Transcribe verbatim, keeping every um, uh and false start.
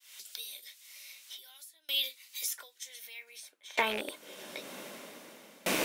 big. He also made his sculptures very shiny.